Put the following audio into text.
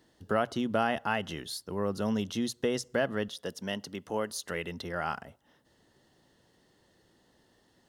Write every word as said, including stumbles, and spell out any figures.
Brought to you by iJuice, the world's only juice-based beverage that's meant to be poured straight into your eye.